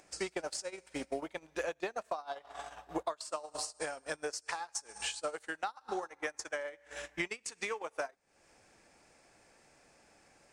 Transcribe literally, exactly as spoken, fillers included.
speaking of saved people, we can identify ourselves um, in this passage. So if you're not born again today, you need to deal with that.